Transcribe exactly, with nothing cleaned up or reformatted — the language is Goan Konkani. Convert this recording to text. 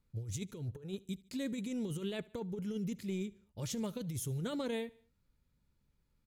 म्हजी कंपनी इतले बेगीन म्हजो लॅपटॉप बदलून दितली अशें म्हाका दिसूंक ना मरे.